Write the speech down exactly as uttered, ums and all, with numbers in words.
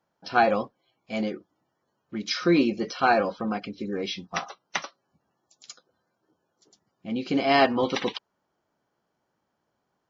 title, and it retrieved the title from my configuration file. And you can add multiple